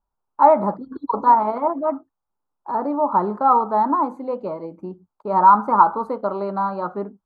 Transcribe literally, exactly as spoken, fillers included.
अरे ढक्कन तो होता है बट, अरे वो हल्का होता है ना, इसलिए कह रही थी कि आराम से हाथों से कर लेना, या फिर